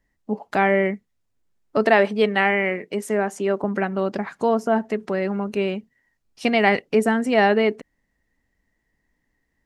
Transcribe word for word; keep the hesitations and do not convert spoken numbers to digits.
buscar otra vez llenar ese vacío comprando otras cosas, te puede como que generar esa ansiedad de